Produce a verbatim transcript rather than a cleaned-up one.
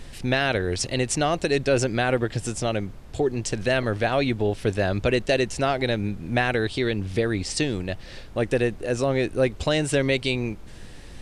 matters. And it's not that it doesn't matter because it's not important to them or valuable for them, but it, that it's not going to matter here and very soon. Like that it, as long as, like plans they're making